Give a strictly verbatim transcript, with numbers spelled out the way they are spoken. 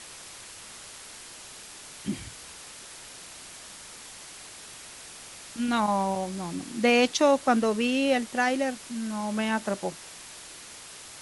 No, no, no. De hecho, cuando vi el tráiler, no me atrapó.